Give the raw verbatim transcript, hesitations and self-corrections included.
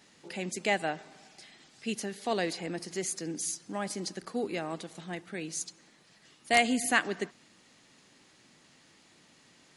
came together, Peter followed him at a distance, right into the courtyard of the high priest. There he sat with the